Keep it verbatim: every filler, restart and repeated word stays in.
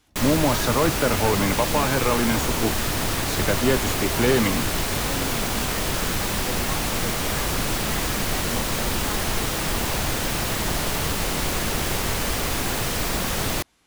Muun muassa Reuterholmin vapaaherrallinen suku sekä tietysti Fleming.